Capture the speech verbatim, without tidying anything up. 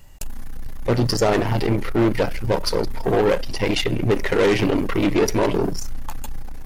Body design had improved after Vauxhall's poor reputation with corrosion on previous models.